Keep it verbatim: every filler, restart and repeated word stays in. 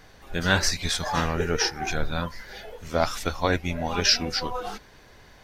به محض اینکه سخنرانی را شروع کردم وقفه‌های بیمورد شروع شد.